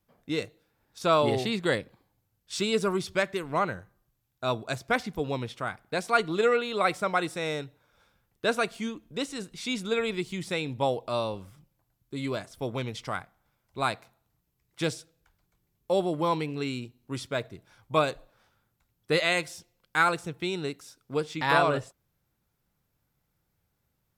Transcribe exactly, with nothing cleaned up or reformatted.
Yeah. So yeah, she's great. She is a respected runner, uh, especially for women's track. That's like literally like somebody saying, that's like Hugh. This is she's literally the Usain Bolt of the U S for women's track. Like, just overwhelmingly respected. But they asked Alex and Phoenix what she Alice. thought.